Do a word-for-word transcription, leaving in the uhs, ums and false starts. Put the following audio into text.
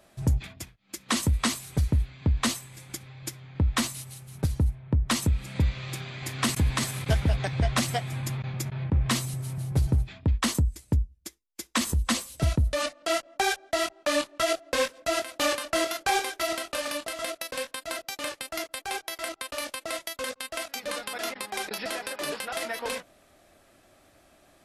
There's nothing that goes